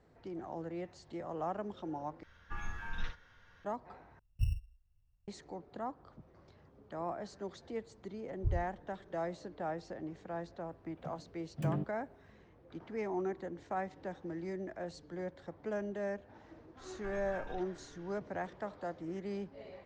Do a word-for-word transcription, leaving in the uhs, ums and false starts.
tien alreeds die alarm gemaak het. Trak, Eskom-trak. Daar is nog steeds drieëndertig duisend huise in die Vrystaat met asbesdakke. Die tweehonderdvyftig miljoen is bloot geplunder. So ons hoop regtig dat hierdie